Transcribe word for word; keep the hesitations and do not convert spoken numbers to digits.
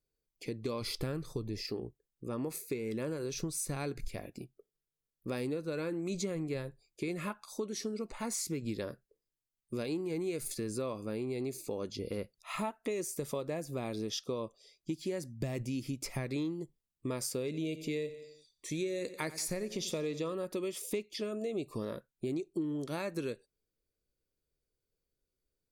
که داشتن خودشون و ما فعلا ازشون سلب کردیم و اینا دارن می جنگن که این حق خودشون رو پس بگیرن و این یعنی افتضاح و این یعنی فاجعه. حق استفاده از ورزشگاه یکی از بدیهی ترین مسائلیه که توی اکثر کشورهای جهان حتی بهش فکر هم نمی کنن. یعنی اونقدر